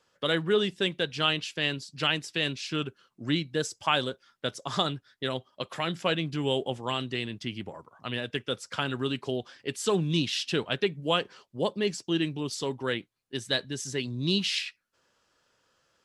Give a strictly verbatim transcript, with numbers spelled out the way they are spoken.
But I really think that Giants fans, Giants fans should read this pilot that's on, you know, a crime-fighting duo of Ron Dayne and Tiki Barber. I mean, I think that's kind of really cool. It's so niche too. I think what what makes Bleeding Blue so great is that this is a niche